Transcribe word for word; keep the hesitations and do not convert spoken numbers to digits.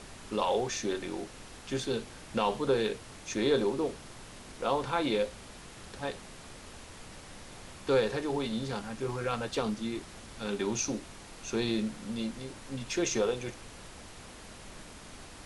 脑血流，就是脑部的血液流动，然后它也，它，对，它就会影响它，就会让它降低呃流速，所以你你你缺血了你就。